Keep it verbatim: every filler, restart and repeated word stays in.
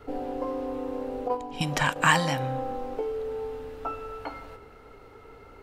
Hinter allem